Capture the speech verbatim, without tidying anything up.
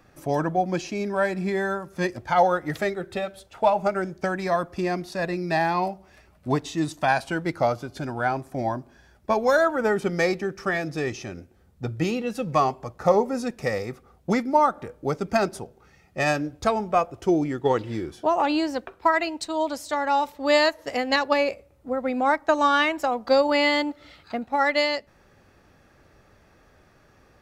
Affordable machine right here, power at your fingertips, twelve thirty R P M setting now, which is faster because it's in a round form. But wherever there's a major transition, the bead is a bump, a cove is a cave, we've marked it with a pencil. And tell them about the tool you're going to use. Well, I'll use a parting tool to start off with, and that way where we mark the lines, I'll go in and part it.